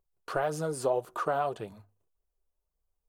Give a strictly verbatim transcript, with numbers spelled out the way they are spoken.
Presence of crowding.